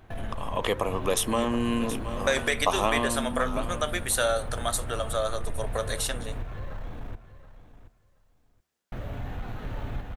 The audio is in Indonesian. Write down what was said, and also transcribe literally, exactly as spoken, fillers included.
Oke, okay, private placement. Buyback itu beda sama private placement, tapi bisa termasuk dalam salah satu corporate action sih.